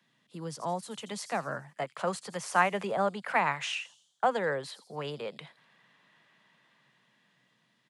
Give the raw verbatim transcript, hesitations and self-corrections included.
He was also to discover that close to the site of the Elbe crash, others waited.